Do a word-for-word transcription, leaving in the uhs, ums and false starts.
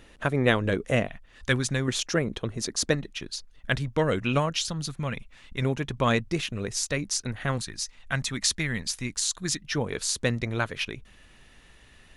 Having now no heir, there was no restraint on his expenditures, and he borrowed large sums of money in order to buy additional estates and houses and to experience the exquisite joy of spending lavishly.